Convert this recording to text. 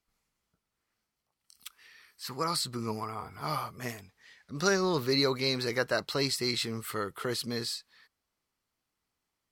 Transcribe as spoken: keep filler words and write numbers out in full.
So what else has been going on? Oh, man. I'm playing little video games. I got that PlayStation for Christmas.